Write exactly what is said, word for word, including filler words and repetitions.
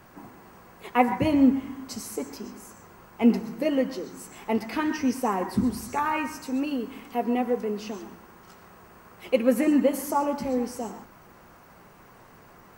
I've been to cities and villages and countrysides whose skies to me have never been shown. It was in this solitary cell